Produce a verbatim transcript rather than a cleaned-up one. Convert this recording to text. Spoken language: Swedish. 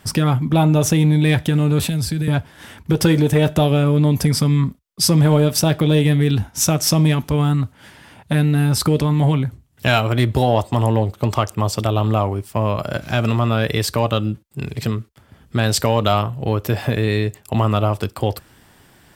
ska blanda sig in i leken, och då känns ju det betydligt hetare och någonting som, som H I F säkerligen vill satsa mer på än, än Skodran Moholy. Ja, för det är bra att man har långt kontrakt med Asad Al-Amlawi, för även om han är skadad liksom, med en skada och ett, om han hade haft ett kort